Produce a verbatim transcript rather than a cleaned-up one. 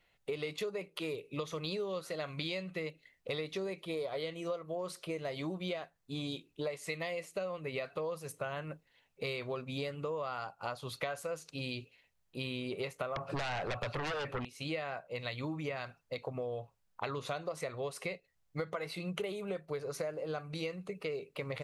El hecho de que los sonidos, el ambiente, el hecho de que hayan ido al bosque, la lluvia y la escena esta donde ya todos están eh, volviendo a, a sus casas y, y está la, la- la patrulla de policía en la lluvia, eh, como aluzando hacia el bosque, me pareció increíble, pues, o sea, el, el ambiente que, que me